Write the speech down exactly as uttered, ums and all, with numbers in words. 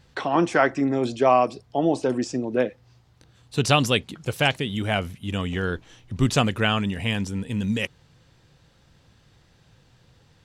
contracting those jobs almost every single day. So it sounds like the fact that you have, you know, your your boots on the ground and your hands in, in the mix